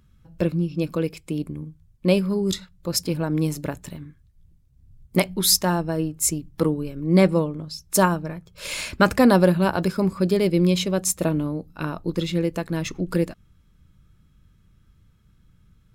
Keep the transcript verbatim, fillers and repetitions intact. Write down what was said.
prvních několik týdnů. Nejhůř postihla mě s bratrem. Neustávající průjem, nevolnost, závrať. Matka navrhla, abychom chodili vyměšovat stranou a udrželi tak náš úkryt.